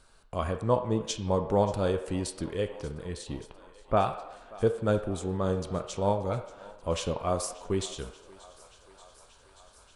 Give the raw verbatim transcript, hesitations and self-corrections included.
I have not mentioned my Bronte affairs to Acton as yet, but if Naples remains much longer, I shall ask the question.